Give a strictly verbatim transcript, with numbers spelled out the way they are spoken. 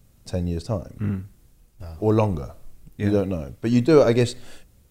ten years time mm. no. or longer. Yeah. You don't know, but you do it. I guess